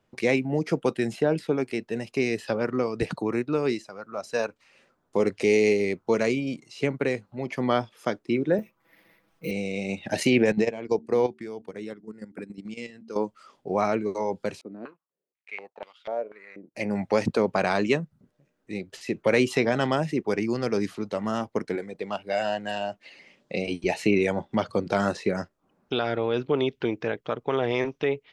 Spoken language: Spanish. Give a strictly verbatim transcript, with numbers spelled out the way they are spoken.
que hay mucho potencial, solo que tenés que saberlo, descubrirlo y saberlo hacer, porque por ahí siempre es mucho más factible eh, así vender algo propio, por ahí algún emprendimiento o algo personal, que trabajar en, en un puesto para alguien. Y si- por ahí se gana más y por ahí uno lo disfruta más porque le mete más ganas eh, y así, digamos, más constancia. Claro, es bonito interactuar con la gente